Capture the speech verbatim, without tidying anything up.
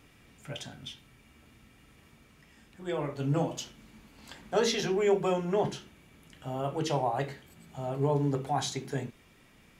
fret ends. Here we are at the nut. Now this is a real bone nut, uh, which I like, uh, rather than the plastic thing.